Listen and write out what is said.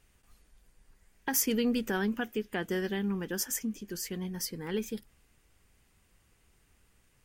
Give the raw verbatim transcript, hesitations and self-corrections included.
Ha sido invitado a impartir cátedra en numerosas instituciones nacionales y extranjeras.